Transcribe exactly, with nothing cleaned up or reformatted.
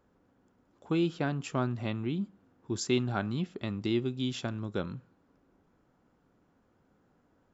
Kwek Hian Chuan Henry Hussein Haniff and Devagi Sanmugam